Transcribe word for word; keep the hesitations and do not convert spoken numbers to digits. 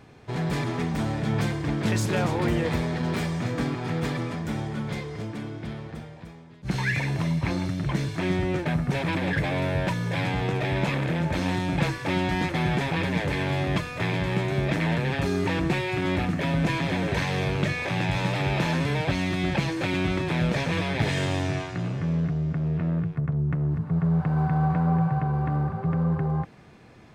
Chrysler Rouillet.